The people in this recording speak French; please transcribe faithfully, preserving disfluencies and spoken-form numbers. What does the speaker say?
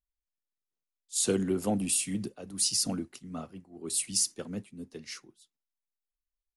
Seul le vent du sud, adoucissant le climat rigoureux suisse, permet une telle chose.